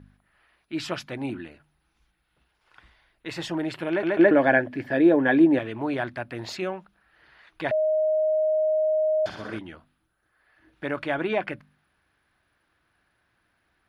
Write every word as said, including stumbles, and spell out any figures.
y sostenible. Ese suministro eléctrico lo garantizaría una línea de muy alta tensión que a Porriño, pero que habría que